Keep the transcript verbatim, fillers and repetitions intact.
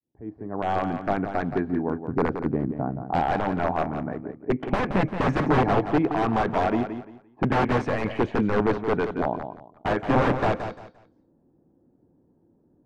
pacing around and trying to find busy work to get us to game time. I, I don't know how I'm going to make it. It can't be physically healthy on my body to be this anxious and nervous for this long. I feel like that's